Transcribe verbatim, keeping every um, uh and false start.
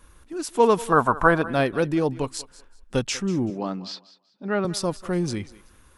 He was full of fervor, prayed at night, read the old books, the true ones, and read himself crazy.